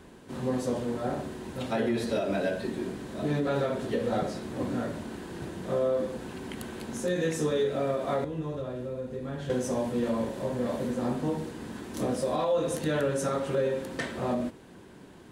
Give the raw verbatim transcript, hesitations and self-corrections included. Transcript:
Comment ça va? I used uh, MATLAB-to-do. Uh, yeah, MATLAB-to-do yeah. that. Okay. Uh, say this way, uh, I don't know the, you know, the dimensions of your of your example. Uh, so our experience actually. Um,